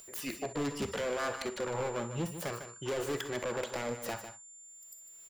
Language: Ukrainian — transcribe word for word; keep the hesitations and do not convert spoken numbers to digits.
ці убиті прилавки торговим місцем, язик не повертається.